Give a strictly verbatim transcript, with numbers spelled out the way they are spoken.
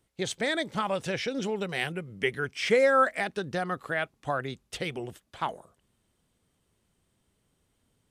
Hispanic politicians will demand a bigger chair at the Democrat Party table of power.